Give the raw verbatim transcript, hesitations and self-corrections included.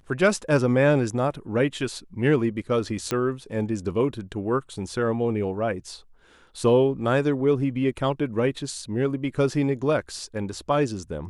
For just as a man is not righteous merely because he serves and is devoted to works and ceremonial rites, so neither will he be accounted righteous merely because he neglects and despises them.